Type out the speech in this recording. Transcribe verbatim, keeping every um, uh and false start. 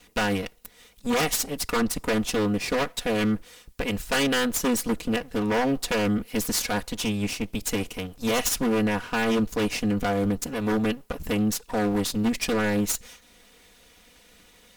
diet. Yes, it's consequential in the short term, but in finances, looking at the long term is the strategy you should be taking. Yes, we're in a high inflation environment at the moment, but things always neutralise.